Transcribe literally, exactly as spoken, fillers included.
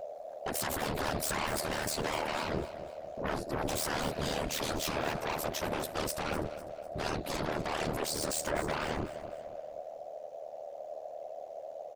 It's different than science and as you know, um, would you say you change your profit triggers based on you know, people buying versus a store buying?